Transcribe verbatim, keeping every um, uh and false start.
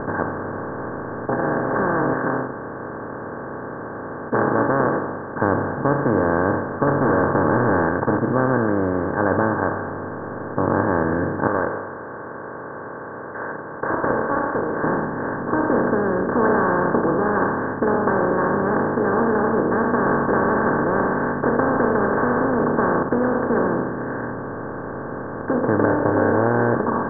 ครับใช่ค่ะแล้วก็ครับข้อเสียข้อเสียของอาหารคุณคิดว่ามันมีอะไรบ้างครับของอาหารอร่อยถ้าเป็นข้อเสียข้อเสียคือพอเวลาสมมติว่าเราไปร้านเนี้ยแล้วเราเห็นหน้าตาร้านอาหารเนี้ยจะต้องเป็นรสชาติที่มีความเปรี้ยวเค็มคือแบบประมาณว่า